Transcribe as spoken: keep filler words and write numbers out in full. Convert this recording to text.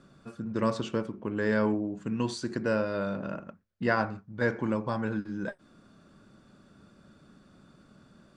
في الدراسة شوية في الكلية، وفي النص كده يعني باكل أو بعمل